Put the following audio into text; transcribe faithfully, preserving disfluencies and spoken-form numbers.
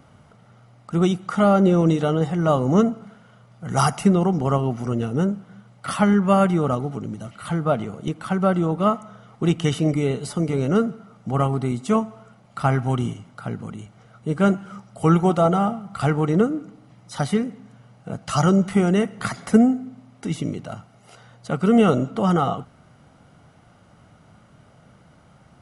그리고 이 크라니온이라는 헬라음은 라틴어로 뭐라고 부르냐면 칼바리오라고 부릅니다. 칼바리오. 이 칼바리오가 우리 개신교의 성경에는 뭐라고 되어 있죠? 갈보리, 갈보리. 그러니까 골고다나 갈보리는 사실 다른 표현의 같은 뜻입니다. 자, 그러면 또 하나